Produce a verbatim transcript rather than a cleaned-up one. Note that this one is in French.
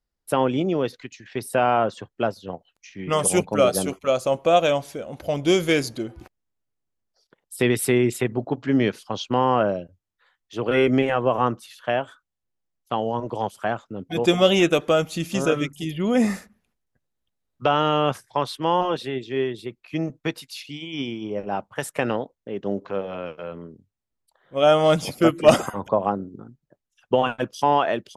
Ça en ligne ou est-ce que tu fais ça sur place, genre tu, Non, tu sur rencontres des place, amis? sur place. On part et on fait, on prend deux vs deux. C'est, c'est, c'est beaucoup plus mieux. Franchement, euh, j'aurais aimé avoir un petit frère, enfin, ou un grand frère, Mais t'es n'importe. marié, t'as pas un petit-fils Euh, avec qui jouer? Ben, franchement, j'ai, j'ai, j'ai qu'une petite fille et elle a presque un an. Et donc, euh, euh, Vraiment, je tu pense pas peux que pas. ce sera encore un. Bon, elle prend, elle